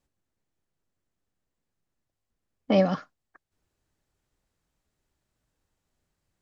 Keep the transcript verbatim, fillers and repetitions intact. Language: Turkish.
Eyvah.